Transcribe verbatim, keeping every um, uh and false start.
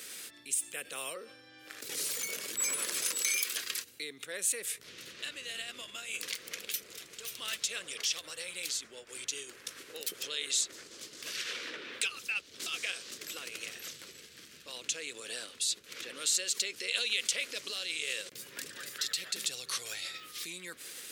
Is that all? Impressive. Hand me that ammo, mate. Don't mind telling you, chum, it ain't easy what we do. Oh, please. God, that bugger! Bloody hell. I'll tell you what helps. General says take the L, you take the bloody L. Detective Delacroix, be in your